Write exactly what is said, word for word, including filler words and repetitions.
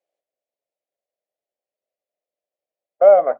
فاهمك.